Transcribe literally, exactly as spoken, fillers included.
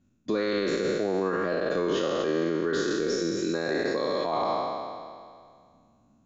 Blake, former head coach of the University of Cincinnati club